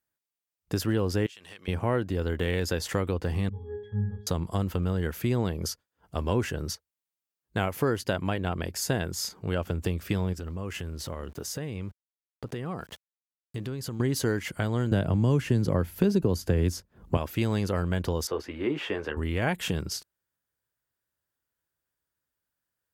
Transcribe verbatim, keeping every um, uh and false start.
This realization hit me hard the other day as I struggled to handle some unfamiliar feelings, emotions. Now, at first, that might not make sense. We often think feelings and emotions are the same, but they aren't. In doing some research, I learned that emotions are physical states, while feelings are mental associations and reactions.